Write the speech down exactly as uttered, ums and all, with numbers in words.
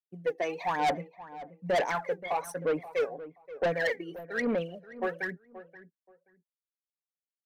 that they had that I could possibly fill, whether it be through me or through